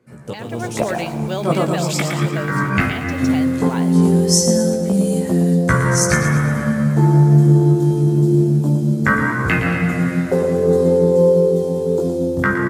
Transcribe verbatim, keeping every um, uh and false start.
After recording will be available for those who can't attend live.